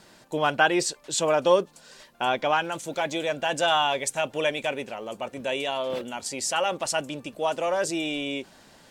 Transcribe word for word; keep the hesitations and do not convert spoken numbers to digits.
Comentaris, sobretot, eh, que van enfocats i orientats a aquesta polèmica arbitral del partit d'ahir al Narcís Sala. Han passat vint-i-quatre hores i